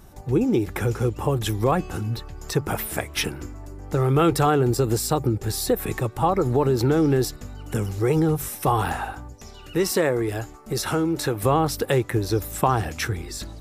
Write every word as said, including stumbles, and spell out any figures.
We need cocoa pods ripened to perfection. The remote islands of the southern Pacific are part of what is known as the Ring of Fire. This area is home to vast acres of fire trees,